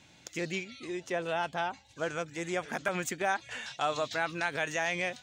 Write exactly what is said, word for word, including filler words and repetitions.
चोरी चल रहा था, बट अब चोरी अब ख़त्म हो चुका। अब अपना अपना घर जाएंगे।